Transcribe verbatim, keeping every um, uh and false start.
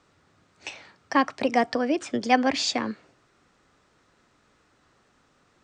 Как приготовить для борща.